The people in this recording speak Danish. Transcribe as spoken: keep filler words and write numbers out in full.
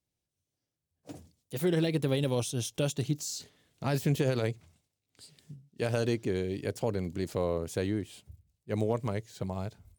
Jeg føler heller ikke, at det var en af vores største hits. Nej, det synes jeg heller ikke. Jeg havde det ikke, jeg tror, den blev for seriøs. Jeg mordede mig ikke så meget.